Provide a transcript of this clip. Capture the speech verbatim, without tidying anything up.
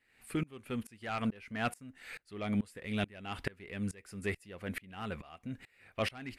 fünfundfünfzig Jahren der Schmerzen. So lange musste England ja nach der W M sechsundsechzig auf ein Finale warten. Wahrscheinlich